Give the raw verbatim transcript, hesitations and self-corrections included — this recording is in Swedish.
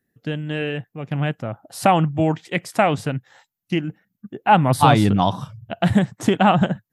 en, eh, vad kan de heta? Soundboard X tusen till Amazon. Einar. till,